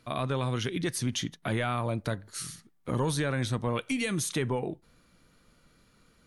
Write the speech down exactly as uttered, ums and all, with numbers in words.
A Adela hovorí, že ide cvičiť. A ja len tak rozjarený som povedal, idem s tebou.